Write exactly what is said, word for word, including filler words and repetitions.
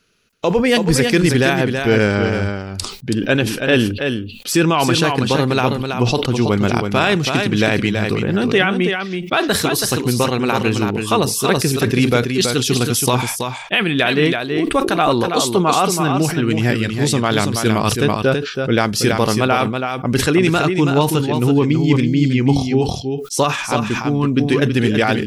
أوباميانج بذكرني بلاعب بالان اف ال بصير معه مشاكل برا الملعب بحطها جوا الملعب. فهي مشكلة باللاعبين هذول، انه انت يا عمي ما تدخل قصصك من برا الملعب لجوا، خلص ركز بتدريبك، اشتغل شغلك الصح، اعمل اللي عليك وتوكل على الله. قصته مع ارسنال مو حلوه نهائيا، خصوصا مع اللي عم بيصير مع ارتيتا واللي عم بيصير برا الملعب، عم بتخليني ما اكون واثق انه هو مية بالمية مخه صح، عم بيكون بده يقدم اللي عليه.